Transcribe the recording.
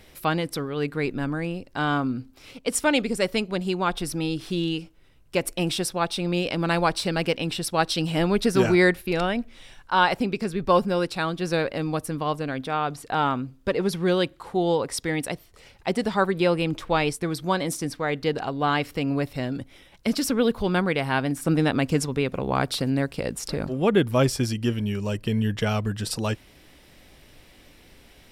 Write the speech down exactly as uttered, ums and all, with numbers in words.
fun. It's a really great memory. Um, it's funny because I think when he watches me, he gets anxious watching me. And when I watch him, I get anxious watching him, which is a yeah. weird feeling. Uh, I think because we both know the challenges are, and what's involved in our jobs. Um, but it was a really cool experience. I th- I did the Harvard-Yale game twice. There was one instance where I did a live thing with him. It's just a really cool memory to have, and it's something that my kids will be able to watch, and their kids too. What advice has he given you, like in your job or just like?